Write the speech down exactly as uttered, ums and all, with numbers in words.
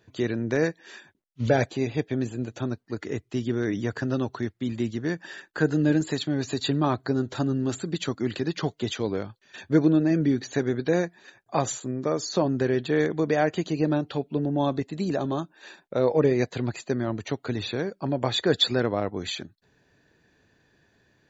yerinde belki hepimizin de tanıklık ettiği gibi, yakından okuyup bildiği gibi kadınların seçme ve seçilme hakkının tanınması birçok ülkede çok geç oluyor. Ve bunun en büyük sebebi de aslında son derece, bu bir erkek egemen toplumu muhabbeti değil ama e, oraya yatırmak istemiyorum, bu çok klişe ama başka açıları var bu işin.